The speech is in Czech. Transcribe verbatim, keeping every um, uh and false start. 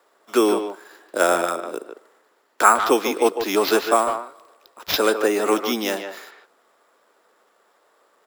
do e, tátovi od Josefa a celé té rodině